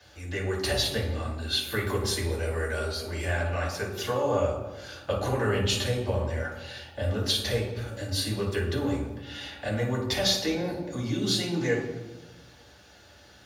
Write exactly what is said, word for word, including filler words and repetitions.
They were testing on this frequency, whatever it is that we had, and I said, throw a, a quarter inch tape on there and let's tape and see what they're doing. And they were testing using their